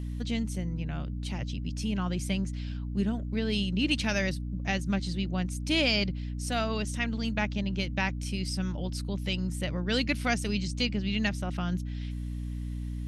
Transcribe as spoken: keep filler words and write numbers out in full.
intelligence and, you know, Chat G P T and all these things, we don't really need each other as as much as we once did. So it's time to lean back in and get back to some old school things that were really good for us that we just did because we didn't have cell phones.